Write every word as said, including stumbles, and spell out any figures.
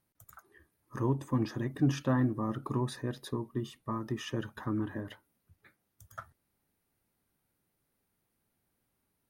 Roth von Schreckenstein war großherzoglich-badischer Kammerherr.